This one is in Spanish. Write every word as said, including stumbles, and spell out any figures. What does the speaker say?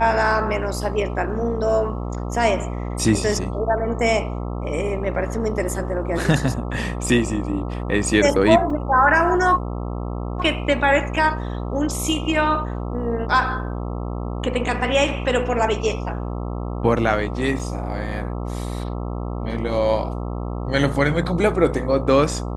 menos abierta al mundo, ¿sabes? Sí, Entonces, sí, sí. seguramente eh, me parece muy interesante lo que has dicho. Sí, sí, sí, es cierto. Después, Y venga, ahora uno que te parezca un sitio mm, ah, que te encantaría ir, pero por la belleza. por la belleza, a ver, me lo, me lo pone muy complejo, pero tengo dos